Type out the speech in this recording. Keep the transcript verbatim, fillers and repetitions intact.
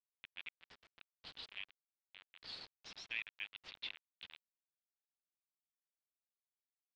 Sustainability challenge.